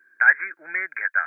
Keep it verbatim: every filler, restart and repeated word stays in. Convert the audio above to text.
ताजी उमेद घेता.